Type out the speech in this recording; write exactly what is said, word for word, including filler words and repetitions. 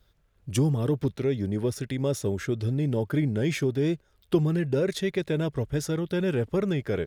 જો મારો પુત્ર યુનિવર્સિટીમાં સંશોધનની નોકરી નહીં શોધે, તો મને ડર છે કે તેના પ્રોફેસરો તેને રેફર નહીં કરે.